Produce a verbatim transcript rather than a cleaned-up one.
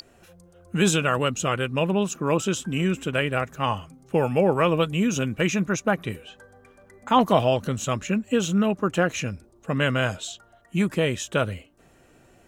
Visit our website at multiple sclerosis news today dot com for more relevant news and patient perspectives. Alcohol consumption is no protection from M S. U K study.